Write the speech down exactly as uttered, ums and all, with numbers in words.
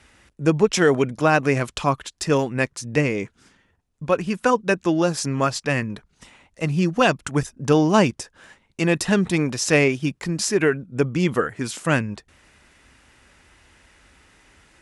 The butcher would gladly have talked till next day, but he felt that the lesson must end, and he wept with delight in attempting to say he considered the beaver his friend.